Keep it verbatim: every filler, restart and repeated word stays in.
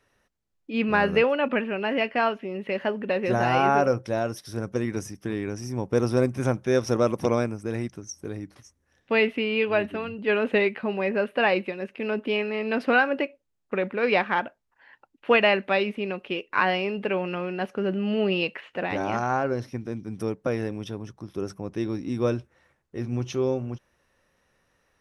Y la más de verdad. una persona se ha quedado sin cejas gracias a eso. Claro, claro, es que suena peligrosi- peligrosísimo, pero suena interesante de observarlo por lo menos, de lejitos, de lejitos. Pues sí, Muy igual bien. son, yo no sé, como esas tradiciones que uno tiene, no solamente, por ejemplo, viajar fuera del país, sino que adentro uno ve unas cosas muy extrañas. Claro, es que en, en- en todo el país hay muchas, muchas culturas, como te digo, igual es mucho, mucho